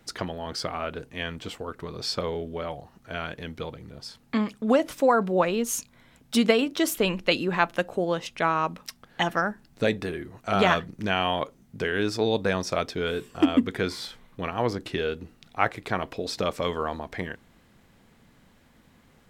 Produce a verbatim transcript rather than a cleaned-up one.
It's come alongside and just worked with us so well uh, in building this. With four boys, do they just think that you have the coolest job ever? They do. Uh, yeah. Now, there is a little downside to it uh, because when I was a kid, I could kind of pull stuff over on my parents.